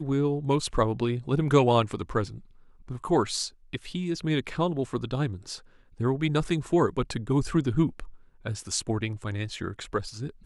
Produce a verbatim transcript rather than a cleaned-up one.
will most probably let him go on for the present. But of course, if he is made accountable for the diamonds, there will be nothing for it but to go through the hoop, as the sporting financier expresses it.